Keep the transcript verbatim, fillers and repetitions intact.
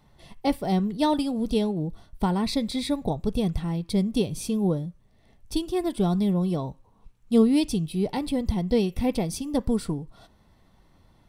F M 一零五点五 法拉盛之声广播电台整点新闻。今天的主要内容有：纽约警局安全团队开展新的部署，